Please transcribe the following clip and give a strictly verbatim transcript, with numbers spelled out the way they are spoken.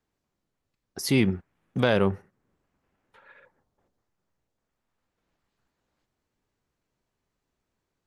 Sì, vero.